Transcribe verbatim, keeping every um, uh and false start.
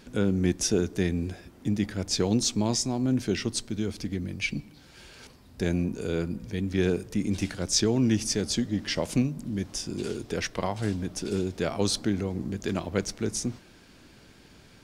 mit den Integrationsmaßnahmen für schutzbedürftige Menschen. Denn äh, wenn wir die Integration nicht sehr zügig schaffen, mit äh, der Sprache, mit äh, der Ausbildung, mit den Arbeitsplätzen,